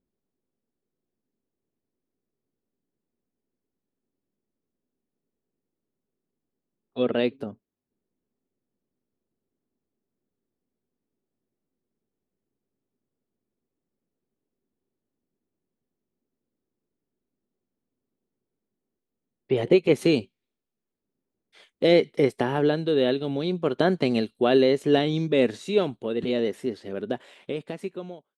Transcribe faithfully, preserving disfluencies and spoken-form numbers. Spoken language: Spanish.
Correcto. Fíjate que sí. Eh, estás hablando de algo muy importante en el cual es la inversión, podría decirse, ¿verdad? Es casi como